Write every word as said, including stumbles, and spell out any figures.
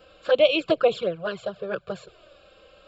So that is the question. What's your favourite person?